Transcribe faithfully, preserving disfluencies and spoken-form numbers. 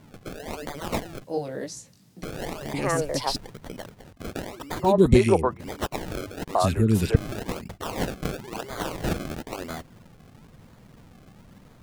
Odors. Handler. Beagle Brigade. Just go to the